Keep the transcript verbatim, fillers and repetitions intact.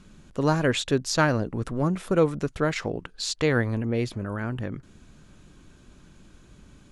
The latter stood silent with one foot over the threshold, staring in amazement around him.